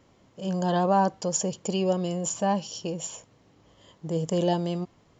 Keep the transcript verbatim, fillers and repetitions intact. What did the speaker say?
en garabatos escriba mensajes desde la memoria